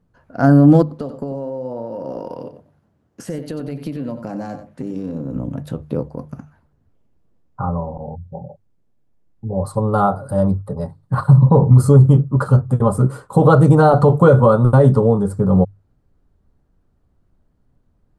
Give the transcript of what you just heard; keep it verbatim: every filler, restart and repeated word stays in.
あの、もっとこう、成長できるのかなっていうのがちょっとよくわかんない。あの、もう、もうそんな悩みってね、あの無数に伺っています。効果的な特効薬はないと思うんですけども、